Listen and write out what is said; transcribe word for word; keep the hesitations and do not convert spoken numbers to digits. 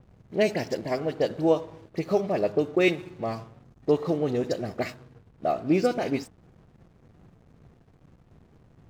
Ngay cả trận thắng và trận thua thì không phải là tôi quên mà tôi không có nhớ trận nào cả. Đó, lý do tại vì